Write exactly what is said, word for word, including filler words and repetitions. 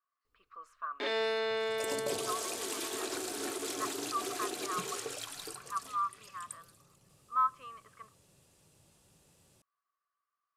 people's families. Let's talk about now. We have Martin Adams. Martin is going to...